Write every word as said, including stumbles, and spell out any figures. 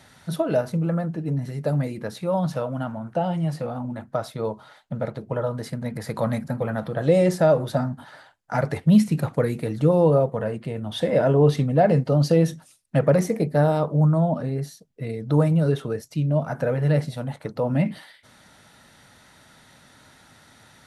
sola, simplemente ti- necesitan meditación, se van a una montaña, se van a un espacio en particular donde sienten que se conectan con la naturaleza, usan artes místicas, por ahí que el yoga, por ahí que, no sé, algo similar. Entonces, me parece que cada uno es eh, dueño de su destino a través de las decisiones que tome